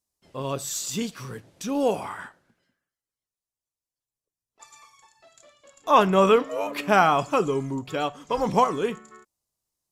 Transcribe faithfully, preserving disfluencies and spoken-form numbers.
A secret door. Another moo cow. Hello, moo cow. Mama Parley.